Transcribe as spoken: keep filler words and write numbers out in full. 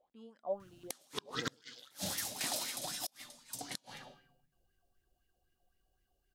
being only.